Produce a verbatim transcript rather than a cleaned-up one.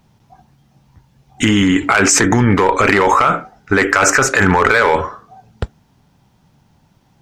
y al segundo Rioja le cascas el morreo.